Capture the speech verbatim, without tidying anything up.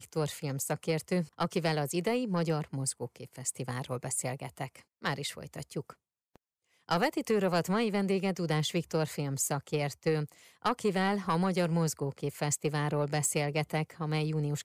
Viktor filmszakértő, akivel az idei Magyar Mozgókép-fesztiválról beszélgetek. Már is folytatjuk. A vetítőrovat mai vendége Dudás Viktor filmszakértő, akivel a Magyar Mozgókép-fesztiválról beszélgetek, amely június